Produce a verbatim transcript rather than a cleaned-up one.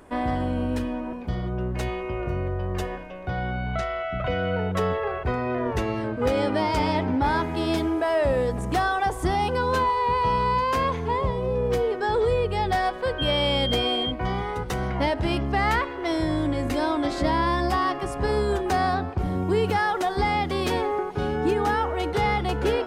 Well, that mockingbird's gonna sing away, but we gonna forget it. That big fat moon is gonna shine like a spoon, but we gonna let it. You won't regret it. Kick